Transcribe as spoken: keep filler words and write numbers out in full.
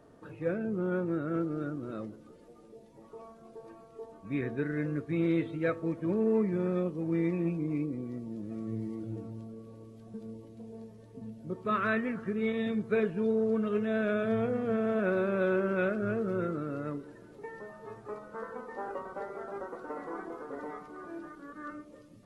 بيهدر النفيس يقوتو يغوي بالطعال الكريم فازون غناو